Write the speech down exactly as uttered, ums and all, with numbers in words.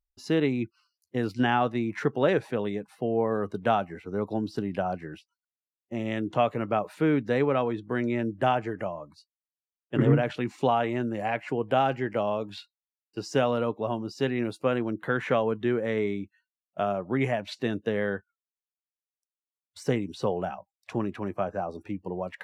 City is now the triple A affiliate for the Dodgers, or the Oklahoma City Dodgers. And talking about food, they would always bring in Dodger dogs. And mm-hmm. they would actually fly in the actual Dodger dogs to sell at Oklahoma City. And it was funny when Kershaw would do a uh, rehab stint there, stadium sold out. twenty, twenty-five thousand people to watch